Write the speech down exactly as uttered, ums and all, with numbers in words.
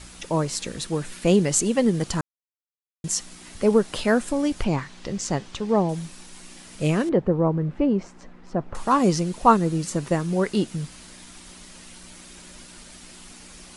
Oysters were famous even in the times. They were carefully packed and sent to Rome, and at the Roman feasts, surprising quantities of them were eaten.